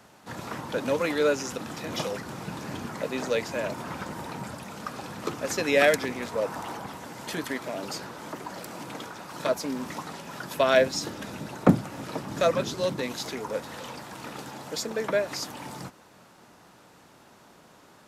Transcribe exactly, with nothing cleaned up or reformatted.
but nobody realizes the potential that these lakes have. I'd say the average in here is about two, three pounds. Caught some fives, caught a bunch of little dinks too, but there's some big bass.